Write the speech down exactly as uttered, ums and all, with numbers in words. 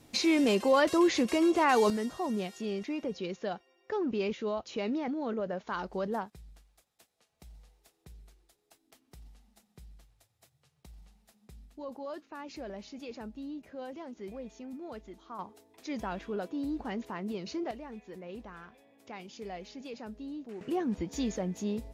是美国都是跟在我们后面紧追的角色，更别说全面没落的法国了。我国发射了世界上第一颗量子卫星墨子号，制造出了第一款反隐身的量子雷达，展示了世界上第一部量子计算机。